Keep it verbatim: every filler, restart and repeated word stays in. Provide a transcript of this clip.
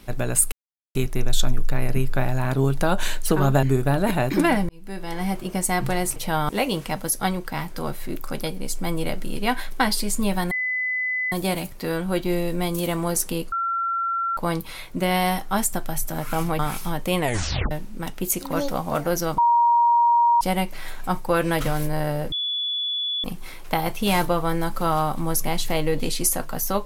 lesz két éves anyukája, Réka elárulta, szóval ha. bőven lehet? Vele még bőven lehet, igazából ez, hogyha leginkább az anyukától függ, hogy egyrészt mennyire bírja, másrészt nyilván a gyerektől, hogy ő mennyire mozgékony, de azt tapasztaltam, hogy ha, ha tényleg már picikortól hordozó a gyerek, akkor nagyon... Tehát hiába vannak a mozgásfejlődési szakaszok,